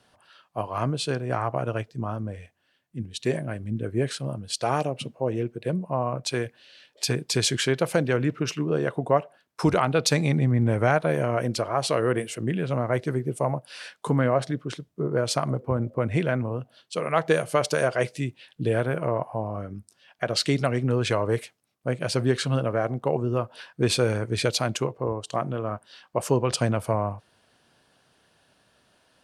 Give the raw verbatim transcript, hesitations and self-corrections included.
og rammesætte. Jeg arbejder rigtig meget med investeringer i mindre virksomheder, med startups og prøve at hjælpe dem og til, til, til succes. Der fandt jeg jo lige pludselig ud af, at jeg kunne godt putte andre ting ind i min hverdag og interesser og øvrigt ens familie, som er rigtig vigtigt for mig, kunne man jo også lige pludselig være sammen med på en, på en helt anden måde. Så det var nok der først, da jeg rigtig lærte, og, og at der skete nok ikke noget, hvis jeg var væk. Ikke? Altså virksomheden og verden går videre, hvis, øh, hvis jeg tager en tur på stranden eller var fodboldtræner for